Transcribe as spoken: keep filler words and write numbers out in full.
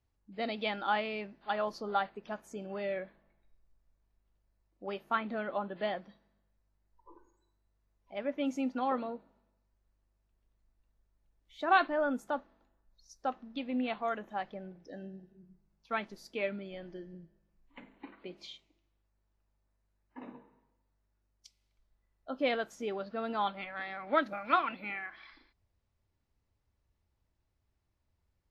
then again, I I also like the cutscene where we find her on the bed. Everything seems normal. Shut up, Helen! Stop, stop giving me a heart attack and and trying to scare me and and bitch. Okay, let's see what's going on here. What's going on here?